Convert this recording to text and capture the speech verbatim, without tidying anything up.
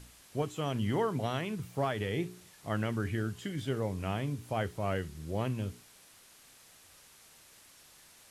What's on your mind Friday? Our number here, two oh nine, five five one